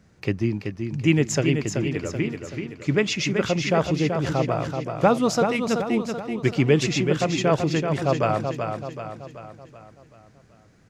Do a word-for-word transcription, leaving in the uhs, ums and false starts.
כדין, דין נצרים כדין תל אביב, קיבל שישים וחמישה אחוזי תמיכה בעם, ואז הוא עשה את ההתנתקות, וקיבל שישים וחמישה אחוזי תמיכה בעם.